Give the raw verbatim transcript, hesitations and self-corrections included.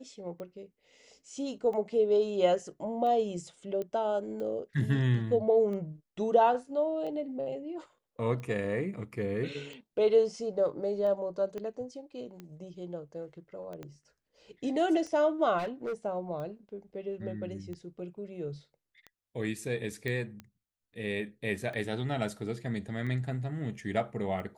buenísimo, porque sí, como que veías un maíz flotando y, y Ujú. como un durazno en el medio. Ok, ok. Pero sí, no, me llamó tanto la atención que dije, no, tengo que probar esto. Y no, no estaba mal, no estaba mal, pe- pero me Mm. pareció súper curioso. Oíste, es que eh, esa, esa es una de las cosas que a mí también me encanta mucho, ir a probar